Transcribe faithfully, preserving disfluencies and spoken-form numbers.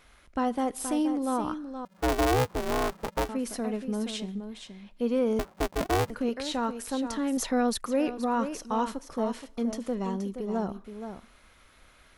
By that By same that law, same law every sort every of motion, sort of motion it is earthquake shock sometimes hurls great rocks off a cliff into the valley below.